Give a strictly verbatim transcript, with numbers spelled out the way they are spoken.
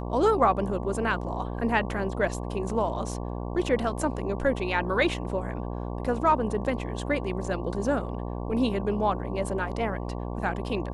Although Robin Hood was an outlaw and had transgressed the king's laws, Richard held something approaching admiration for him, because Robin's adventures greatly resembled his own, when he had been wandering as a knight-errant, without a kingdom.